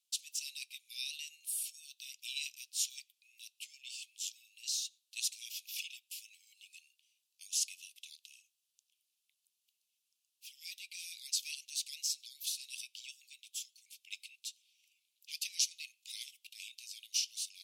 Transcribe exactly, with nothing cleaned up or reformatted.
mit seiner Gemahlin vor der Ehe erzeugten natürlichen Sohnes des Grafen Philipp von Höningen ausgewirkt hatte. Freudiger als während des ganzen Laufs seiner Regierung in die Zukunft blickend, hatte er schon den Park, der hinter seinem Schloss lag,